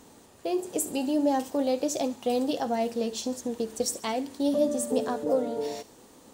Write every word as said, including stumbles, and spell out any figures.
friends, इस video में आपको latest and trendy abaya collections में पिक्चर्स ऐड किए हैं, जिसमें आपको